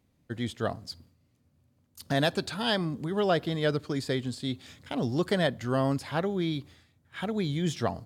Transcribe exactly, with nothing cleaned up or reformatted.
introduce drones. And at the time, we were like any other police agency, kind of looking at drones. How do we, how do we use drones?